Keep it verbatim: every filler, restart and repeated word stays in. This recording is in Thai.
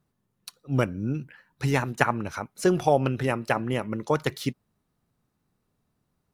เหมือนพยายามจำน่ะครับซึ่งพอมันพยายามจำเนี่ยมันก็จะคิด